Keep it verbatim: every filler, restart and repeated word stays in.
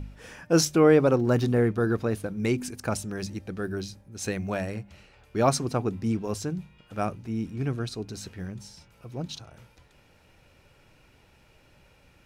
a story about a legendary burger place that makes its customers eat the burgers the same way. We also will talk with B. Wilson about the universal disappearance of lunchtime.